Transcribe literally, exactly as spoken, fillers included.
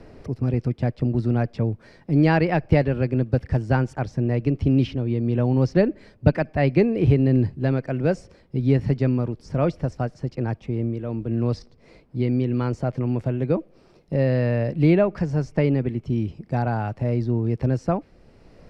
ጡት መሬቶቻችን ብዙ ናቸው እኛ ሪአክት ያደረግንበት ከዛ አንፃር ስናይ ግን ትንሽ ነው የሚለውን ወስደን በቀጣይ ግን ይሄንን ለመቀልበስ የተጀመሩት ስራዎች ተስፋ ሰጪ ናቸው የሚለውን ብንወስድ የሚል ማንሳት ነው የምፈልገው ሌላው ከሰስቴይናቢሊቲ ጋራ ተያይዞ የተነሳው